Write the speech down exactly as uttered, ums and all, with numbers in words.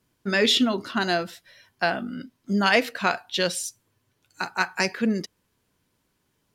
emotional kind of um, knife cut. Just I, I couldn't.